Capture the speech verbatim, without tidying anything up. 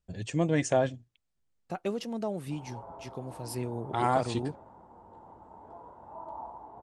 Eu te mando mensagem. Tá, eu vou te mandar um vídeo de como fazer o, o Ah, fica. caruru.